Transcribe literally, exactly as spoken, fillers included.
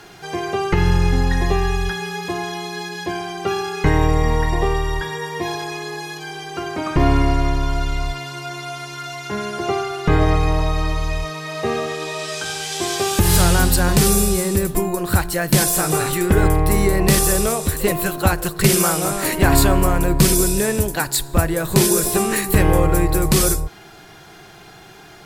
Canım yeni bugün xat yazar sana. Yürek diye neden o sensiz qatı qiymanı. Yaşamanı gün günden qaçıp bar ya hüvvesim. Sen olaydı görüp